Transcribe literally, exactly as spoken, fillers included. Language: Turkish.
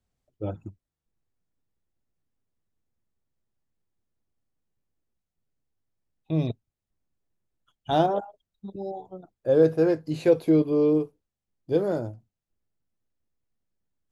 Belki. Hı. Ha, evet evet, iş atıyordu. Değil mi?